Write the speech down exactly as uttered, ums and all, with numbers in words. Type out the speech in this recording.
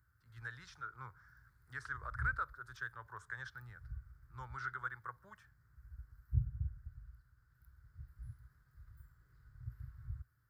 единолично, ну, если открыто отвечать на вопрос, конечно, нет. Но мы же говорим про путь.